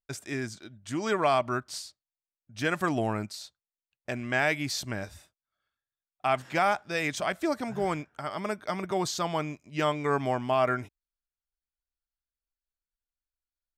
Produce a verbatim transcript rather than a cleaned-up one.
is Julia Roberts, Jennifer Lawrence, and Maggie Smith. I've got the age, so I feel like I'm going. I'm gonna. I'm gonna go with someone younger, more modern.